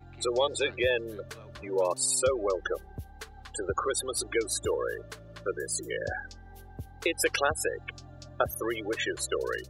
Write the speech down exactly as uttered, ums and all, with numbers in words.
So once again, you are so welcome to the Christmas ghost story for this year. It's a classic, a three wishes story,